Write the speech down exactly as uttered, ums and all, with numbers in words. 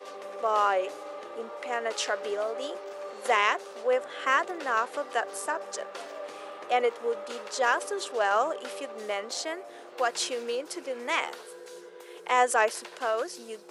by impenetrability that we've had enough of that subject. And it would be just as well if you'd mention what you mean to do next, as I suppose you